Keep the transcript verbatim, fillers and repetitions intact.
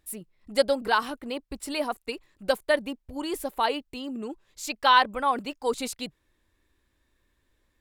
ਸੀ ਜਦੋਂ ਗ੍ਰਾਹਕ ਨੇ ਪਿਛਲੇ ਹਫ਼ਤੇ ਦਫ਼ਤਰ ਦੀ ਪੂਰੀ ਸਫ਼ਾਈ ਟੀਮ ਨੂੰ ਸ਼ਿਕਾਰ ਬਣਾਉਣ ਦੀ ਕੋਸ਼ਿਸ਼ ਕੀਤੀ।